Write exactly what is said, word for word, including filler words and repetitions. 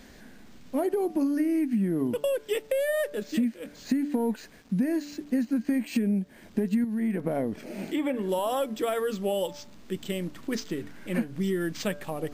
I don't believe you. Oh, yes. See, see, folks, this is the fiction that you read about. Even Log Driver's Waltz became twisted in a weird, psychotic